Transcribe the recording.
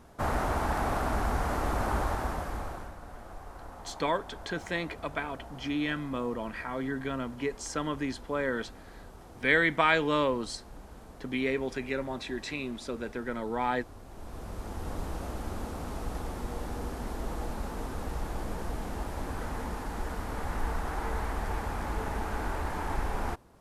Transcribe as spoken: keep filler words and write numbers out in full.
Start to think about G M mode on how you're going to get some of these players very buy lows to be able to get them onto your team so that they're going to rise.